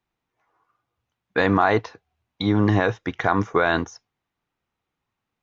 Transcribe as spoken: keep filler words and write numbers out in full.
They might even have become friends.